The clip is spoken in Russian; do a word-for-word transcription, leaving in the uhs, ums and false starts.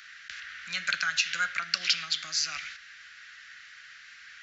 Нет, братанчик, давай продолжим наш базар.